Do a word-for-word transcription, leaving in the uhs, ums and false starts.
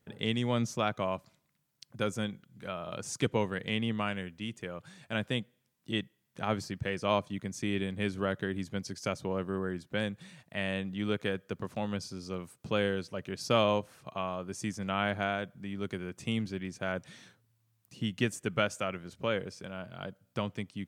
anyone slack off, doesn't uh, skip over any minor detail. And I think it obviously pays off. You can see it in his record. He's been successful everywhere he's been. And you look at the performances of players like yourself, uh, the season I had, you look at the teams that he's had, he gets the best out of his players. And I, I don't think you